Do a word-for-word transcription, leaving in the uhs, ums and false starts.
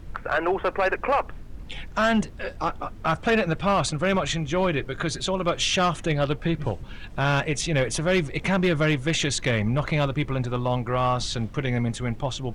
and also played at clubs. And uh, I, I've played it in the past and very much enjoyed it because it's all about shafting other people. Uh, it's you know it's a very it can be a very vicious game, knocking other people into the long grass and putting them into impossible